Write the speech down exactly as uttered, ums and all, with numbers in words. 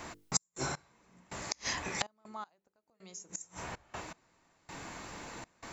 эмма это какой месяц